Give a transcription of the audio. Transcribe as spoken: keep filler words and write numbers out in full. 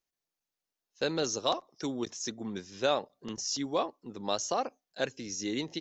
Tamazɣa tewwet seg umedda n Siwa d Maṣer ar tegzirin tikkelt.